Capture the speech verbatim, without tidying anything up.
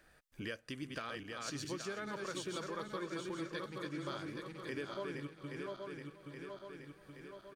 Le attività si svolgeranno presso i laboratori del Politecnico di Bari e del Polo